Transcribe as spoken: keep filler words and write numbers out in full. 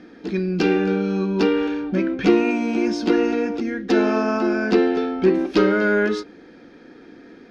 can do. Make peace with your God, but first